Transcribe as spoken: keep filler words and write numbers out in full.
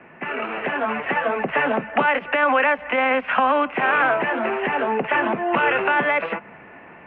Tell 'em, tell 'em, tell 'em what it's been with us this whole time. Tell 'em, tell 'em, tell 'em what if I let you